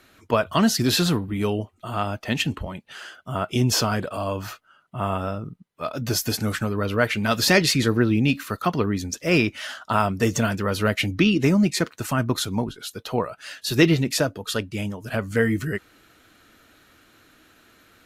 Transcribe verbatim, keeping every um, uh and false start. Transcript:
But honestly, this is a real uh, tension point uh, inside of uh, uh, this this notion of the resurrection. Now, the Sadducees are really unique for a couple of reasons. A, um, they denied the resurrection. B, they only accepted the five books of Moses, the Torah. So they didn't accept books like Daniel that have very, very